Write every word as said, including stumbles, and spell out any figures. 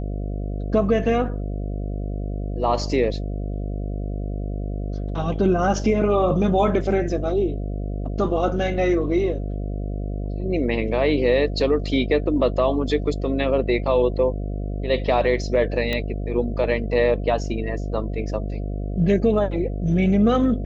कब गए थे आप? Last year. हाँ तो लास्ट ईयर और अब में बहुत डिफरेंस है भाई। अब तो बहुत महंगाई हो गई है। नहीं, महंगाई है, चलो ठीक है, तुम बताओ मुझे कुछ तुमने अगर देखा हो तो, कि लाइक क्या रेट्स बैठ रहे हैं, कितने रूम का रेंट है और क्या सीन है, समथिंग समथिंग। देखो भाई, मिनिमम